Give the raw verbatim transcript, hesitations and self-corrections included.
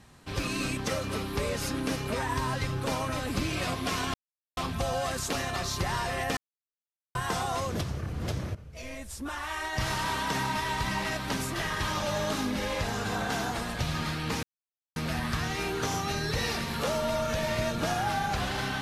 It's my life, it's now or never. I ain't gonna live forever.